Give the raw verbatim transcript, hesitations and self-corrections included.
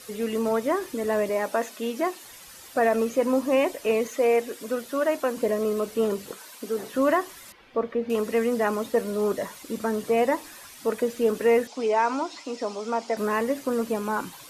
Yuli Moya, de la vereda Pasquilla. Para mí ser mujer es ser dulzura y pantera al mismo tiempo. Dulzura porque siempre brindamos ternura y pantera porque siempre descuidamos y somos maternales con lo que amamos.